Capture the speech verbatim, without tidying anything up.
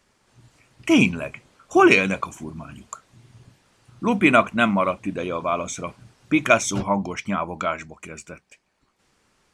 Tényleg, hol élnek a furmányuk? Lupinak nem maradt ideje a válaszra. Picasso hangos nyávogásba kezdett.